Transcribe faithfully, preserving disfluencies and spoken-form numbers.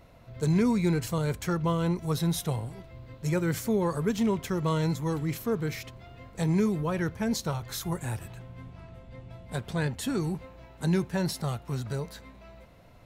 The new Unit five turbine was installed. The other four original turbines were refurbished and new wider penstocks were added. At Plant two, a new penstock was built.